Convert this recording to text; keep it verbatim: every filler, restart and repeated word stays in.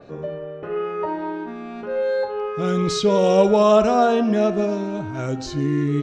and saw what I never had seen.